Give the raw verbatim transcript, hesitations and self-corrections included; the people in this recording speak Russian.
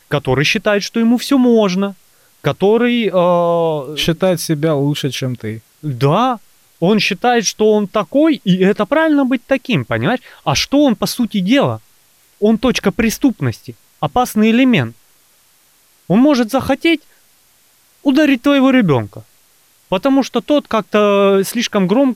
который считает, что ему все можно, который... Э... Считает себя лучше, чем ты. Да, он считает, что он такой, и это правильно быть таким, понимаешь? А что он по сути дела? Он точка преступности, опасный элемент. Он может захотеть ударить твоего ребенка, потому что тот как-то слишком громко